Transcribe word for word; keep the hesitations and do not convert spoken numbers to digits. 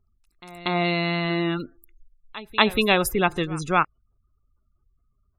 Um, I think I, think I was still after this drug.